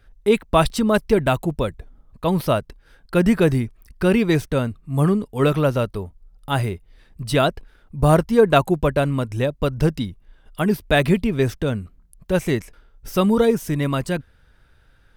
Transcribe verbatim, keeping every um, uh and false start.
एक पाश्चिमात्य डाकूपट कंसात कधीकधी 'करी वेस्टर्न' म्हणून ओळखला जातो आहे, ज्यात भारतीय डाकूपटांमधल्या पद्धती आणि स्पॅघेटी वेस्टर्न तसेच समुराई सिनेमाच्या